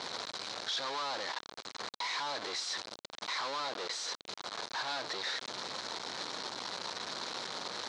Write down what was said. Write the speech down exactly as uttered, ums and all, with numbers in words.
شوارع، حادث، حوادث، هاتف.